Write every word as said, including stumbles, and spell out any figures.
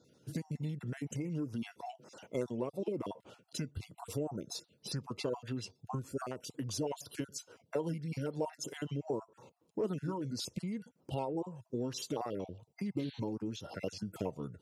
everything you need to maintain your vehicle and level it up to peak performance. Superchargers, roof racks, exhaust kits, L E D headlights, and more. Whether you're into speed, power, or style, eBay Motors has you covered.